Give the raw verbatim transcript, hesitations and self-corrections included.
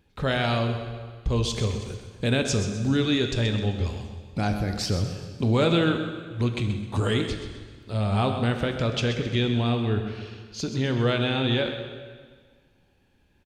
crowd post-COVID, and that's a really attainable goal. I think so. The weather looking great. Uh, I'll, matter of fact, I'll check it again while we're sitting here right now. Yep.